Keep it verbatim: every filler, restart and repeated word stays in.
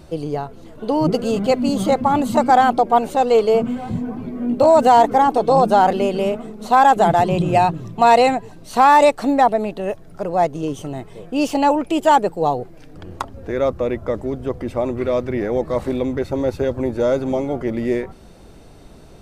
लिया दूध घी के पीछे पाँच सौ करा तो पाँच सौ ले ले, दो हजार करा तो दो हजार ले ले, सारा झाड़ा ले लिया। मारे सारे खंभा पे मीटर करवा दिए इसने इसने उल्टी चाह बेकुआओ। तेरह तारीख का कूच जो किसान बिरादरी है वो काफी लंबे समय से अपनी जायज मांगों के लिए